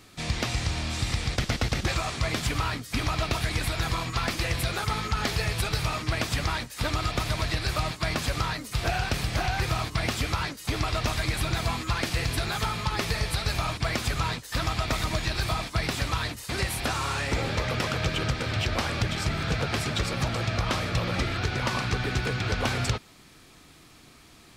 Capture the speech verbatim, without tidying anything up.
Never range your mind, you motherfucker, you never mind it, so never mind it, so never range your mind, no motherfucker, would you never range your mind? Never range your mind, you motherfucker, you never mind it, so never mind it, so never range your mind, no motherfucker, would you never range your mind this time? Motherfucker, would you never range your mind? Did you see that the messages are falling behind all the hate in your heart, but did you think you're blind?